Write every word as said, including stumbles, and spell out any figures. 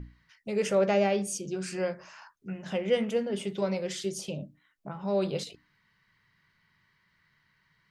那个时候大家一起就是嗯很认真的去做那个事情，然后也是